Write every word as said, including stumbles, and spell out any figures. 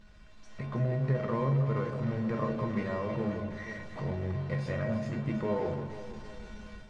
Es como un terror, pero es como un terror combinado con, con escenas así tipo